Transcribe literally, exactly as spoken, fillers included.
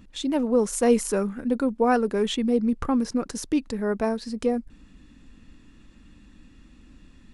She never will say so, and a good while ago she made me promise not to speak to her about it again.